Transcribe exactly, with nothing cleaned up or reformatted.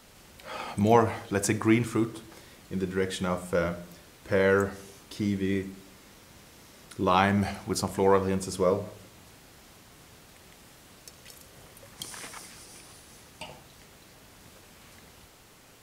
more, let's say, green fruit in the direction of uh, pear, kiwi, lime with some floral hints as well.